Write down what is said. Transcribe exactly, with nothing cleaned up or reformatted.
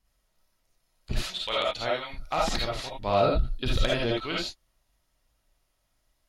Die Fußballabteilung Asker Football ist eine der größten